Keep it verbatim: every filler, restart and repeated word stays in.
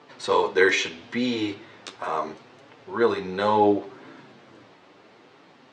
So there should be um, really no